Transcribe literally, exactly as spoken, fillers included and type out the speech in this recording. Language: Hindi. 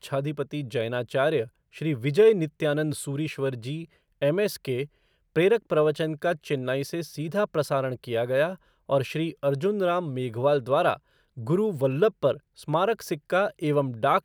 पक्षाधिपति जैनाचार्य श्री विजय नित्यानंद सूरीश्वर जी, एमएस के प्रेरक प्रवचन का चेन्नई से सीधा प्रसारण किया गया और श्री अर्जुनराम मेघवाल द्वारा गुरु वल्लभ पर स्मारक सिक्का एवं डाक